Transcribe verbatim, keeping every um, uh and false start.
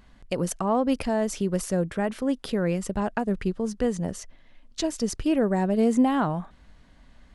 It was all because he was so dreadfully curious about other people's business, just as Peter Rabbit is now.